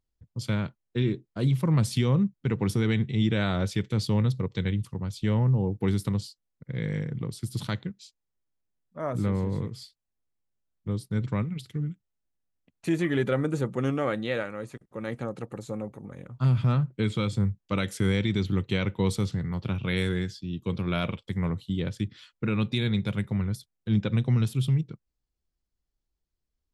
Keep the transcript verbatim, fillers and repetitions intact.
O sea, eh, hay información, pero por eso deben ir a ciertas zonas para obtener información o por eso están los, eh, los estos hackers, Ah, sí, sí, sí. los, los netrunners, creo que era. Sí, sí, que literalmente se pone en una bañera, ¿no? Y se conectan a otra persona por medio. Ajá, eso hacen para acceder y desbloquear cosas en otras redes y controlar tecnología, sí, pero no tienen internet como el nuestro. El internet como el nuestro es un mito.